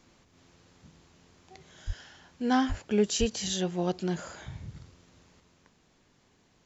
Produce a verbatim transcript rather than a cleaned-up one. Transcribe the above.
на включить животных